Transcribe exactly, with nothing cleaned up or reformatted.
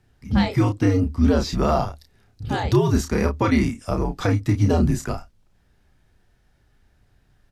一拠点暮らしは ど, どうですか？やっぱりあの快適なんですか？